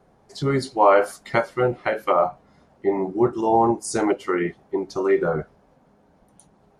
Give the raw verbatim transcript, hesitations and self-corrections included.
to his wife Katharine Hafer in Woodlawn Cemetery in Toledo.